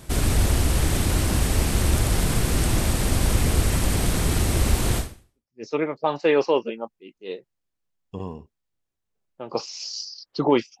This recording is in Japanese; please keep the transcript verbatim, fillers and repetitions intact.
で、それが完成予想図になっていて、うん。なんかす、すごいっす。